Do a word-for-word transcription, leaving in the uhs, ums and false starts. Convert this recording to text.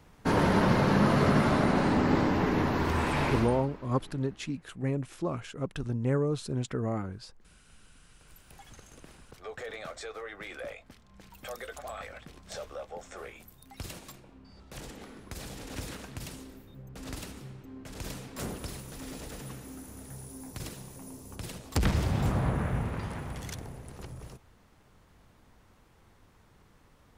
The long, obstinate cheeks ran flush up to the narrow, sinister eyes. Locating auxiliary relay. Target acquired. Sub-level three.